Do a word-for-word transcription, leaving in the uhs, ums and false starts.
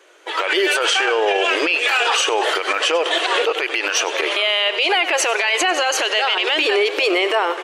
Calița și eu mic și o cârnăcior, totul e bine și ok. E bine că se organizează astfel de evenimente? Bine, e bine, da.